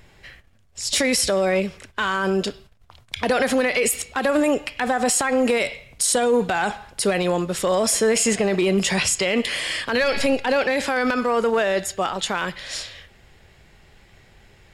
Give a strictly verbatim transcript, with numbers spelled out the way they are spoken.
It's a true story, and I don't know if I'm going to... It's. I don't think I've ever sang it sober to anyone before, so this is going to be interesting. And I don't think... I don't know if I remember all the words, but I'll try.